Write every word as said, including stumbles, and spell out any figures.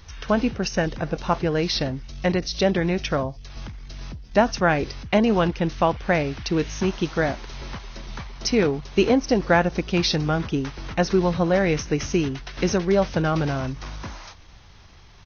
twenty percent of the population, and it's gender neutral. That's right, anyone can fall prey to its sneaky grip. two. The instant gratification monkey, as we will hilariously see, is a real phenomenon.